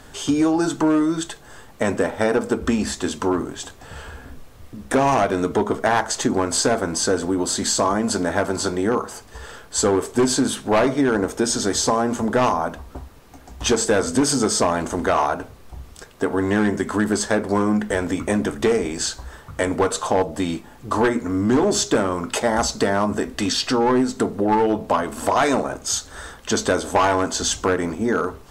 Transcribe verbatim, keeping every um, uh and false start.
heel is bruised and the head of the beast is bruised. God in the book of Acts two one seven says we will see signs in the heavens and the earth. So if this is right here, and if this is a sign from God, just as this is a sign from God, that we're nearing the grievous head wound and the end of days, and what's called the great millstone cast down that destroys the world by violence, just as violence is spreading here.